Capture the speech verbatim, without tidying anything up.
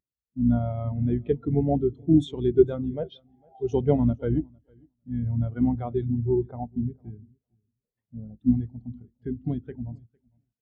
On a, on a eu quelques moments de trou sur les deux derniers matchs. Aujourd'hui, on n'en a pas eu. Et on a vraiment gardé le niveau quarante minutes. Et, et voilà, tout le monde est content. Tout le monde est très content.